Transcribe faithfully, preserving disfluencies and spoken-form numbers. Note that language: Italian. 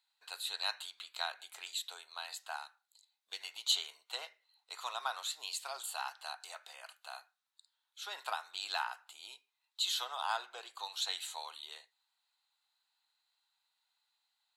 presentazione atipica di Cristo in maestà, benedicente e con la mano sinistra alzata e aperta. Su entrambi i lati ci sono alberi con sei foglie.